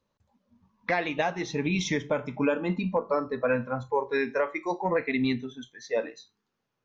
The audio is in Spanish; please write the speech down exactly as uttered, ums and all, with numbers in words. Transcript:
Calidad de servicio es particularmente importante para el transporte de tráfico con requerimientos especiales.